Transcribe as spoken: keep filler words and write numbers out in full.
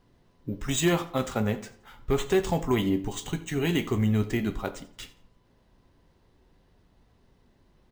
ou plusieurs intranets peuvent être employés pour structurer les communautés de pratique.